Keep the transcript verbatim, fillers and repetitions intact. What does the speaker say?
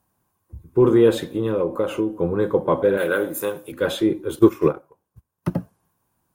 Ipurdia zikina daukazu komuneko papera erabiltzen ikasi ez duzulako.